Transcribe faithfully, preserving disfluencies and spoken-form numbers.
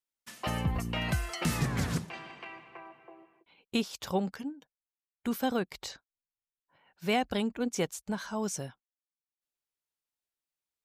Ich trunken, du verrückt. Wer bringt uns jetzt nach Hause?